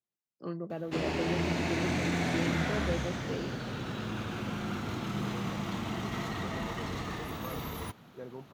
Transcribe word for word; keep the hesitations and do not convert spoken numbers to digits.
Un lugar obligatorio en el que tienes el tiempo debes de ir. ¿Y algún